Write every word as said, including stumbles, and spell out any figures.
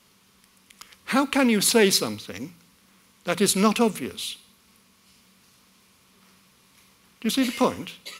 How can you say something that is not obvious? Do you see the point?